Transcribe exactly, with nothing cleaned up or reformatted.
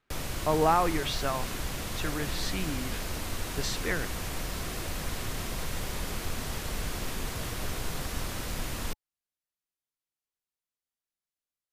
allow yourself to receive the Spirit.